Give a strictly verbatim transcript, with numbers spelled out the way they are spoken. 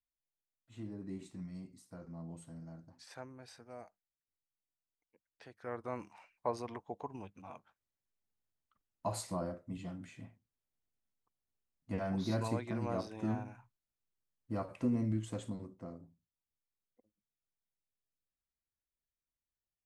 Bir şeyleri değiştirmeyi isterdim abi o senelerde. Sen mesela tekrardan hazırlık okur muydun abi? Asla yapmayacağım bir şey. O Yani sınava gerçekten girmezdin yani. yaptığım yaptığım en büyük saçmalıktı abi.